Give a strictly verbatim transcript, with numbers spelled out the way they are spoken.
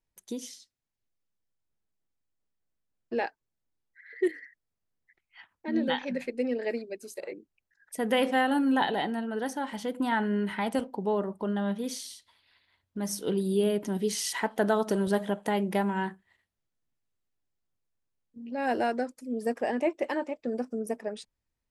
كيش. لا، انا لا، الوحيده في الدنيا الغريبه دي تقريبا. تصدقي فعلا لا، لان المدرسة وحشتني عن حياة الكبار. كنا مفيش مسؤوليات، مفيش حتى ضغط المذاكرة بتاع الجامعة. لا لا، ضغط المذاكره، انا تعبت انا تعبت من ضغط المذاكره، مش